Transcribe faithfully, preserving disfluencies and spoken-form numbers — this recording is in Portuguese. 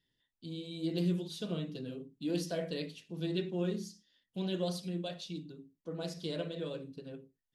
E ele revolucionou, entendeu? E o Star Trek, tipo, veio depois com um negócio meio batido, por mais que era melhor, entendeu?